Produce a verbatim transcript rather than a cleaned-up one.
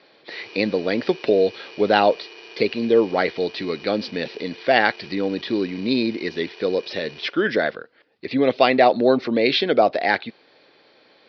and the length of pull without taking their rifle to a gunsmith. In fact, the only tool you need is a Phillips head screwdriver. If you want to find out more information about the Accu